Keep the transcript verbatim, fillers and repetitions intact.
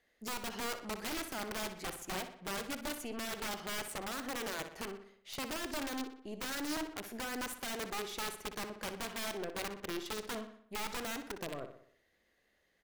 जयः मुघलसाम्राज्यस्य वायव्यसीमायाः समाहरणार्थं शिवाजनम् इदानीम् अफ्गानिस्तानदेशे स्थितं कन्दहार् नगरं प्रेषयितुं योजनां कृतवान्।